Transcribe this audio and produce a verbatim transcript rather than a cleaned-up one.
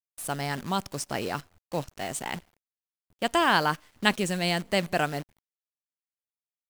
meidän matkustajia kohteeseen. Ja täällä näki se meidän temperamentti